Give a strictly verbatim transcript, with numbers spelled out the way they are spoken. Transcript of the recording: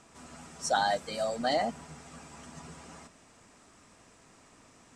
sighed the old man.